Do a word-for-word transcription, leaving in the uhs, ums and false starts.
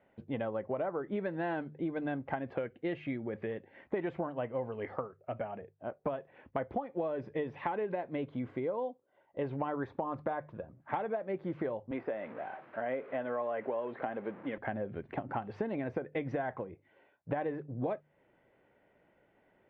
you know, like whatever, even them, even them kind of took issue with it. They just weren't like overly hurt about it. Uh, but my point was, is how did that make you feel? Is my response back to them. How did that make you feel, me saying that, right? And they're all like, well, it was kind of a, you know, kind of a condescending. And I said, exactly. That is what